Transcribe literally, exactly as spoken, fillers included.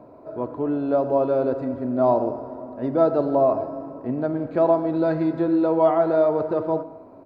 وكل ضلالة في النار. عباد الله، إن من كرم الله جل وعلا وتفضل